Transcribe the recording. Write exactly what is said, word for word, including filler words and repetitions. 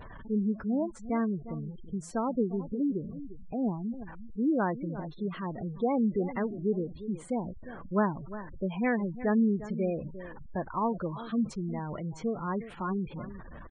When he glanced down at them, he saw they were bleeding, and, realizing that he had again been outwitted, he said, "Well, the hare has done me today, but I'll go hunting now until I find him."